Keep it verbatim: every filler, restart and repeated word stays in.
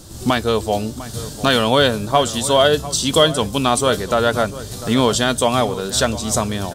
麦克风。那有人会很好奇说，哎，奇怪，你怎么不拿出来给大家看？因为我现在装在我的相机上面哦。